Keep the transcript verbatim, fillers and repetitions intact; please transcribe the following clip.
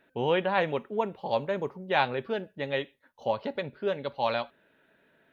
โอ๊ย ได้หมด อ้วนผอมได้หมดทุกอย่างเลย เพื่อนยังไง ขอแค่เป็นเพื่อนก็พอแล้ว